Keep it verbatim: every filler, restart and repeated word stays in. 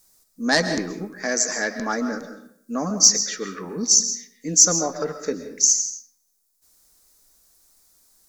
Maglev has had minor, non-sexual roles in some of her films.